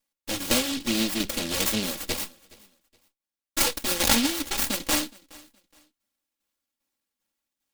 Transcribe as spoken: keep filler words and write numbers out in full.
and very easy to resonate with.